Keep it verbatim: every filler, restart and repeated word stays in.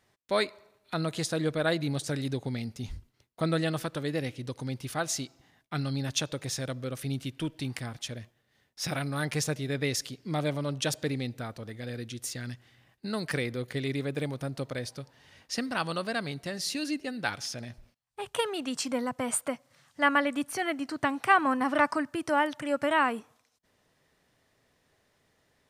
Poi hanno chiesto agli operai di mostrargli i documenti. Quando gli hanno fatto vedere che i documenti falsi, hanno minacciato che sarebbero finiti tutti in carcere. Saranno anche stati tedeschi, ma avevano già sperimentato le galere egiziane. Non credo che li rivedremo tanto presto. Sembravano veramente ansiosi di andarsene. E che mi dici della peste? La maledizione di Tutankhamon avrà colpito altri operai?